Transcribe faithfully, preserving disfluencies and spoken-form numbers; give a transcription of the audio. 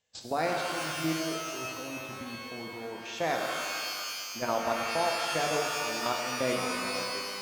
Last one here is going to be for your shadow. Now, by default, shadows are not enabled.